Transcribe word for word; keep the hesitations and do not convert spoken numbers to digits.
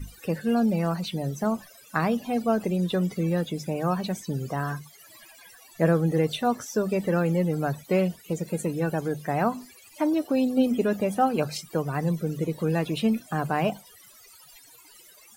이렇게 흘렀네요 하시면서 I have a dream 좀 들려주세요 하셨습니다. 여러분들의 추억 속에 들어있는 음악들 계속해서 이어가 볼까요? 삼육구이 님 비롯해서 역시 또 많은 분들이 골라주신 아바의